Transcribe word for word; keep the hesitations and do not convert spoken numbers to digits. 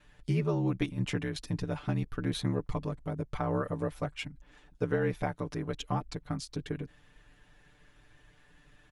Evil would be introduced into the honey-producing republic by the power of reflection, the very faculty which ought to constitute it.